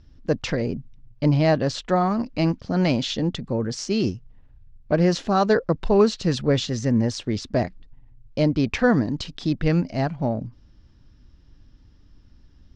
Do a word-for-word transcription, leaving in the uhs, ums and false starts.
the trade and had a strong inclination to go to sea. But his father opposed his wishes in this respect and determined to keep him at home.